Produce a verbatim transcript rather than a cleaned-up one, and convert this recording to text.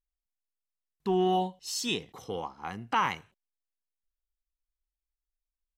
多谢款待。